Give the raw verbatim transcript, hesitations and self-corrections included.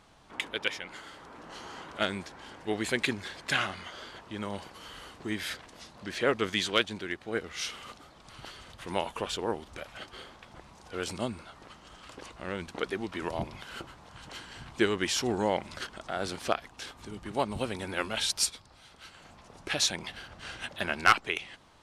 edition, and we'll be thinking, damn, you know, we've we've heard of these legendary players from all across the world, but there is none around. But they would be wrong. They would be so wrong, as in fact there would be one living in their midst, pissing in a nappy.